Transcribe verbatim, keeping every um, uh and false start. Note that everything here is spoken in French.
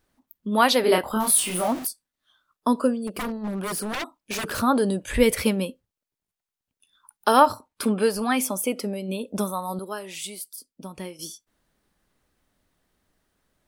Moi, j'avais la croyance suivante. En communiquant mon besoin, je crains de ne plus être aimée. Or, ton besoin est censé te mener dans un endroit juste dans ta vie.